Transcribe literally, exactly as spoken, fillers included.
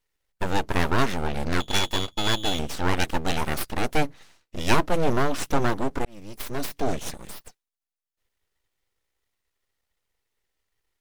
Вы прилаживали, но при этом ладони человека были раскрыты, я понимал, что могу проявить настойчивость.